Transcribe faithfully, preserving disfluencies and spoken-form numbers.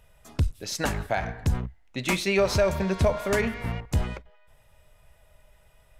The snack pack. Did you see yourself in the top three?